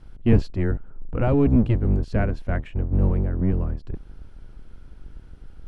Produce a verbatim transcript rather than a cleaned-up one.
Yes, dear, but I wouldn't give him the satisfaction of knowing I realized it.